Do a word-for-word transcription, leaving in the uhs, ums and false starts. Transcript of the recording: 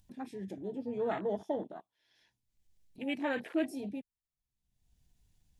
它是整个就是有点落后的，因为它的科技并